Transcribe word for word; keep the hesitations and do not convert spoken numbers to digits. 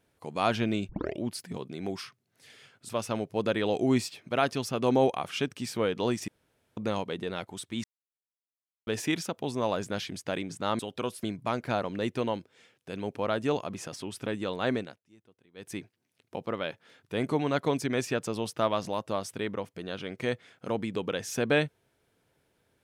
ako vážený, úctyhodný muž. Zva sa mu podarilo ujsť, vrátil sa domov a všetky svoje dlhy si hodného bedenáku spísal. Vesír sa poznal aj s našim starým známym, s otrocným bankárom Nathanom. Ten mu poradil, aby sa sústredil najmä na tieto tri veci. Poprvé, ten, komu na konci mesiaca zostáva zlato a striebro v peňaženke, robí dobre sebe